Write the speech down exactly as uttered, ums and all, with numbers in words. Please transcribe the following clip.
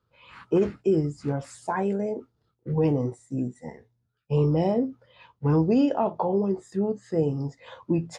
It is your silent winning season. Amen. When we are going through things, we